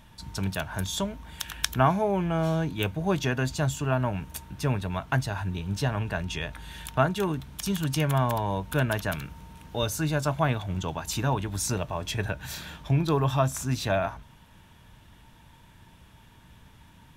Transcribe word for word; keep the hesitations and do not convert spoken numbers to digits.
怎么讲很松，然后呢也不会觉得像塑料那种这种怎么按起来很廉价那种感觉。反正就金属键帽，个人来讲，我试一下再换一个红轴吧，其他我就不试了吧。我觉得红轴的话试一下。